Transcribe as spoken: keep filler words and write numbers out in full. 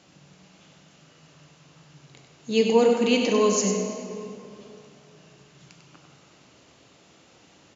егор крид розы